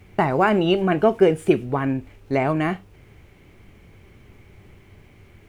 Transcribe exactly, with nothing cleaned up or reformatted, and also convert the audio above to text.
แต่ว่านี้มันก็เกินสิบวันแล้วนะ